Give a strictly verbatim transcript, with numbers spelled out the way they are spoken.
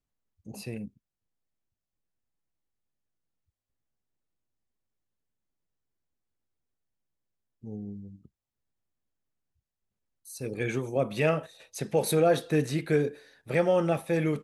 sí. Mm. C'est vrai, je vois bien. C'est pour cela que je te dis que vraiment on a fait le